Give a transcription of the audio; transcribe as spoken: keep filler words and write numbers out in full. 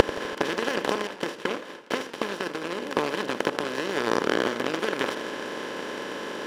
J'ai déjà une première question. Qu'est-ce qui vous a donné envie de proposer euh, une nouvelle version ?